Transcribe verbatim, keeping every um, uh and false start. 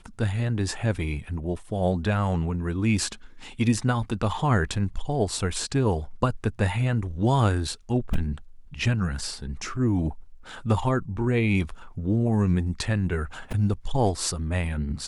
that the hand is heavy and will fall down when released. It is not that the heart and pulse are still, but that the hand was open, generous, and true. The heart brave, warm, and tender, and the pulse a man's.